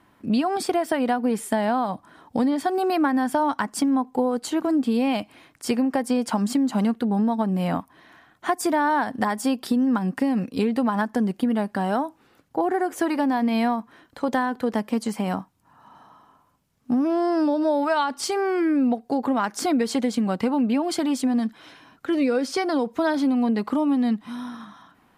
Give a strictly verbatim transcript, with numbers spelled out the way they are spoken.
미용실에서 일하고 있어요. 오늘 손님이 많아서 아침 먹고 출근 뒤에 지금까지 점심 저녁도 못 먹었네요. 하지라 낮이 긴 만큼 일도 많았던 느낌이랄까요? 꼬르륵 소리가 나네요. 토닥토닥 해주세요. 음, 어머, 왜 아침 먹고, 그럼 아침에 몇 시에 드신 거야? 대부분 미용실이시면은, 그래도 열 시에는 오픈하시는 건데, 그러면은,